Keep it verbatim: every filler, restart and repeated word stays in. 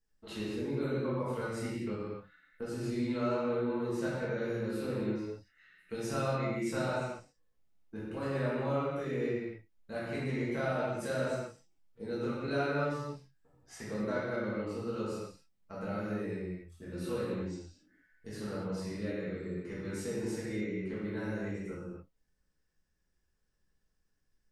Che, segundo el Papa Francisco. No sé si vino a darme algún mensaje a través de los sueños. Pensaba que quizás después de la muerte, la gente que está quizás en otros planos se contacta con nosotros a través de, de los sueños. Es una posibilidad que, que pensé, no sé qué, qué opinás de esto.